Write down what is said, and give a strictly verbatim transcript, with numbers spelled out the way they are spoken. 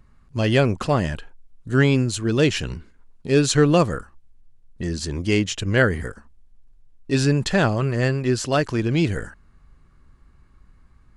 My young client, Green's relation, is her lover, is engaged to marry her, is in town and is likely to meet her.